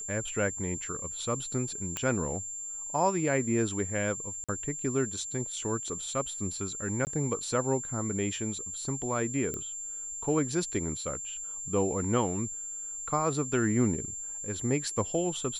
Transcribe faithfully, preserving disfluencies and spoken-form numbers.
abstract nature of substance in general, all the ideas we have of particular distinct sorts of substances are nothing but several combinations of simple ideas, coexisting in such, though unknown, cause of their union, as makes the whole substantial